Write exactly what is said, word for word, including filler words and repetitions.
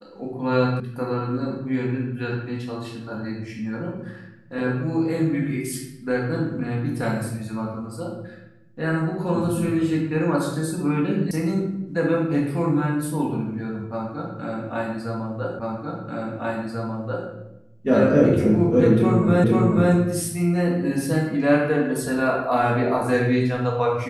okul hayatlarını bu yönde düzeltmeye çalışırlar diye düşünüyorum. E, bu en büyük eksikliklerden e, bir tanesi bizim adımıza. Yani bu konuda söyleyeceklerim açıkçası böyle. Senin de ben petrol mühendisi olduğunu biliyorum kanka. E, aynı zamanda kanka. E, aynı zamanda. Yani E, evet, peki bu öyle bir petrol, mühe- petrol mühendisliğine e, sen ileride mesela abi Azerbaycan'da Bakü